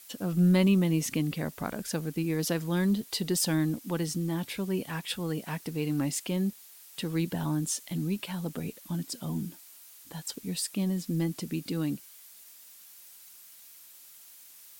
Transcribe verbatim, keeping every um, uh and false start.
of many, many skincare products over the years, I've learned to discern what is naturally actually activating my skin to rebalance and recalibrate on its own. That's what your skin is meant to be doing.